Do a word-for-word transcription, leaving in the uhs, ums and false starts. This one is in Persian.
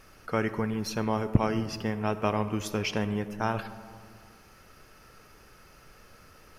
کاری کنی این سه ماه پاییز که اینقدر برام دوست داشتنی تلخ